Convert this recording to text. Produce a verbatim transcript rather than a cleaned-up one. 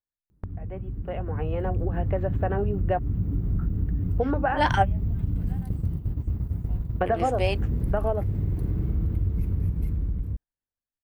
اعدادي بطريقه معينه وهكذا في ثانوي وفي جامعه. هم بقى لا ما ده غلط، بالنسبه لي ده غلط.